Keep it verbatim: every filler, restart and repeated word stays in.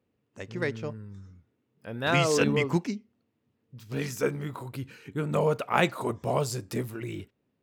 Thank you, Rachel. Mm. And now Please send me will... cookie. Please send me cookie. You know what? I could positively